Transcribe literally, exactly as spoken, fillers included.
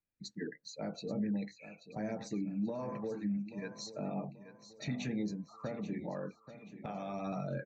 experience. Absolutely. I mean, like, I absolutely loved working with kids. Um, teaching is incredibly hard. Uh,